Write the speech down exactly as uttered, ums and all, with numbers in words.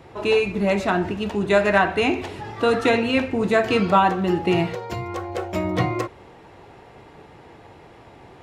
के ग्रह शांति की पूजा कराते हैं। तो चलिए पूजा के बाद मिलते हैं।